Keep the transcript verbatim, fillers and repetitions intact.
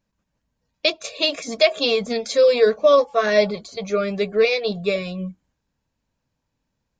It takes decades until you're qualified to join the Granny Gang.